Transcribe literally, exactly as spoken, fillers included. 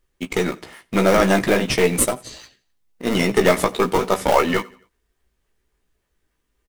che non aveva neanche la licenza, e niente, gli hanno fatto il portafoglio.